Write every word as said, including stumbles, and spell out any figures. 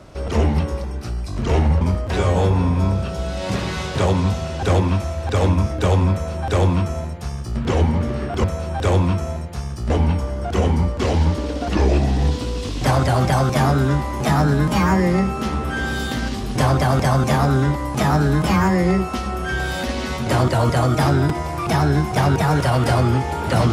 Dum, dum, dum, dum, dum, dum, dum, dum, dum, dum, dum, dum, dum, dum, dum. Dum dum dum dum dum dum. Dum dum dum dum dum dum. Dum dum dum dum dum dum dum dum dum dum.